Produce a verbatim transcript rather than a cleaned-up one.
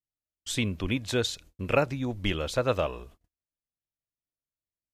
Sintonitzes Ràdio Vilassar de Dalt.